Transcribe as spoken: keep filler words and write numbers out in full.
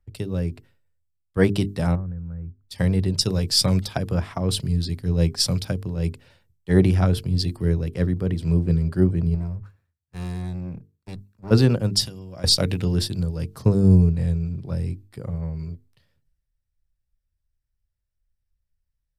I could like break it down and like turn it into like some type of house music or like some type of like dirty house music where like everybody's moving and grooving, you know. And it wasn't until I started to listen to like Clune and like um